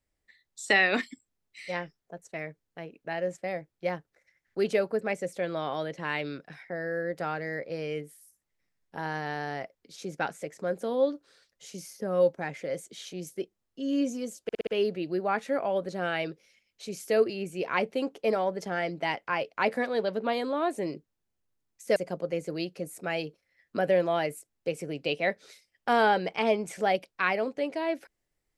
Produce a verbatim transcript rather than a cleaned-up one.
So yeah, that's fair. Like, that is fair. Yeah. We joke with my sister-in-law all the time. Her daughter is, uh, she's about six months old. She's so precious. She's the easiest baby. We watch her all the time. She's so easy. I think in all the time that I, I currently live with my in-laws, and so it's a couple days a week because my mother-in-law is basically daycare. Um, and like, I don't think I've